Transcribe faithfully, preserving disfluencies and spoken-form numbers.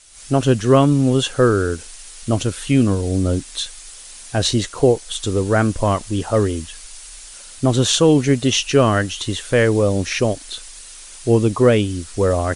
Not a drum was heard, not a funeral note, as his corpse to the rampart we hurried. Not a soldier discharged his farewell shot, o'er the grave where our